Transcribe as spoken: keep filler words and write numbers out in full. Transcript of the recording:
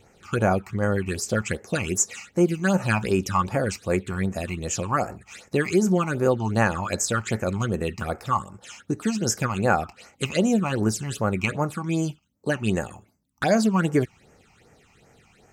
put out commemorative Star Trek plates, they did not have a Tom Paris plate during that initial run. There is one available now at Star Trek Unlimited dot com. With Christmas coming up, if any of my listeners want to get one for me, let me know. I also want to give